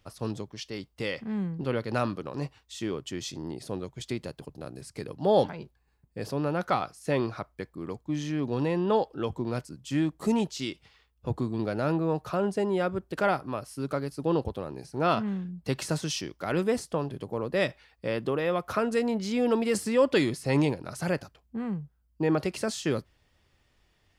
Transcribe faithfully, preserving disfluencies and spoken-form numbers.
存続していて、うん、とりわけ南部のね州を中心に存続していたってことなんですけども、はい、えそんな中せんはっぴゃくろくじゅうごねんのろくがつじゅうくにち北軍が南軍を完全に破ってから、まあ、数ヶ月後のことなんですが、うん、テキサス州ガルベストンというところで、えー、奴隷は完全に自由の身ですよという宣言がなされたと、うんねまあ、テキサス州は